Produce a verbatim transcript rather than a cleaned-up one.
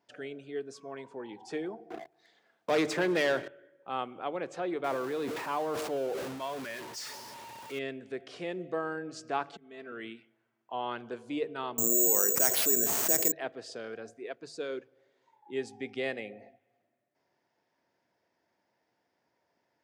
screen here this morning for you too. While you turn there, um, I want to tell you about a really powerful moment in the Ken Burns documentary on the Vietnam War. It's actually in the second episode, as the episode is beginning.